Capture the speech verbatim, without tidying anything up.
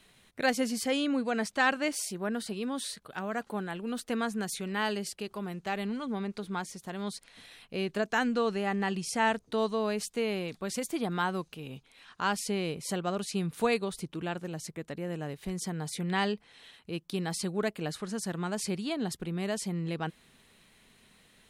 Gracias, Isaí. Muy buenas tardes. Y bueno, seguimos ahora con algunos temas nacionales que comentar. En unos momentos más estaremos eh, tratando de analizar todo este, pues este llamado que hace Salvador Cienfuegos, titular de la Secretaría de la Defensa Nacional, eh, quien asegura que las Fuerzas Armadas serían las primeras en levantar